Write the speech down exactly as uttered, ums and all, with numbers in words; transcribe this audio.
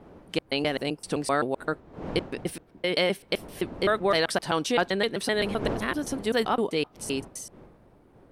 getting things to work. If if if if it works, I don't and they're saying that has to do with updates.